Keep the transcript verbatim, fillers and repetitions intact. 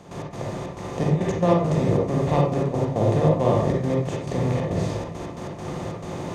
The neutrality of the Republic of Moldova is an interesting case.